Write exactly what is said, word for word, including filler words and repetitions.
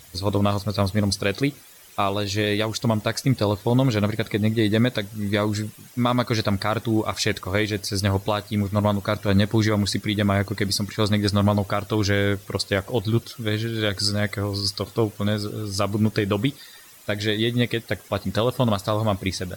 zhodou náhod sme tam s Mírom stretli, ale že ja už to mám tak s tým telefónom, že napríklad keď niekde ideme, tak ja už mám akože tam kartu a všetko, hej, že cez neho platím už normálnu kartu a nepoužívam, už si prídem aj ako keby som prišiel z niekde s normálnou kartou, že proste jak odľud, vieš, že jak z nejakého z tohto úplne zabudnutej doby. Takže jedine keď tak platím telefónom a stále ho mám pri sebe.